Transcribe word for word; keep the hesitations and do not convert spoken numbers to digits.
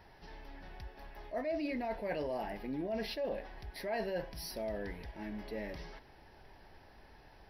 Or maybe you're not quite alive and you want to show it. Try the, sorry, I'm dead.